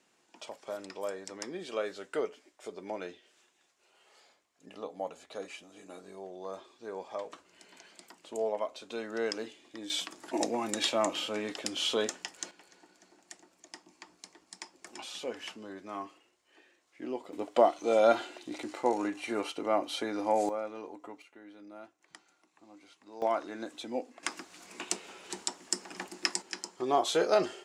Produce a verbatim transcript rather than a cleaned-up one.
top end lathe. I mean, these lathes are good for the money. Your little modifications, you know, they all uh, they all help. So all I've had to do really is I'll wind this out so you can see. It's so smooth now. If you look at the back there, you can probably just about see the hole there, the little grub screws in there. And I've just lightly nipped him up. And that's it then.